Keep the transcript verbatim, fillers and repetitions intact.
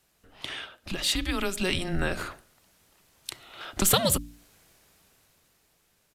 Dla siebie oraz dla innych. To samo